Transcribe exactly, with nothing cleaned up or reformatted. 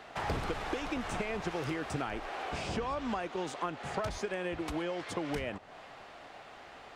The big intangible here tonight, Shawn Michaels' unprecedented will to win.